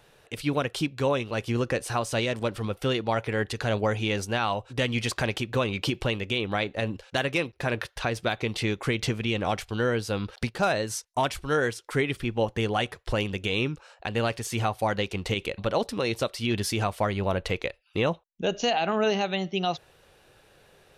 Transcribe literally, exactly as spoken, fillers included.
If you want to keep going, like you look at how Syed went from affiliate marketer to kind of where he is now, then you just kind of keep going. You keep playing the game, right? And that again kind of ties back into creativity and entrepreneurism, because entrepreneurs, creative people, they like playing the game and they like to see how far they can take it. But ultimately, it's up to you to see how far you want to take it. Neil? That's it. I don't really have anything else.